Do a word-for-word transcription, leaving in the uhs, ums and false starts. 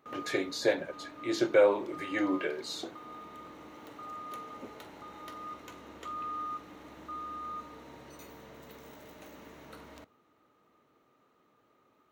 retained Senate, Isabel Viudes.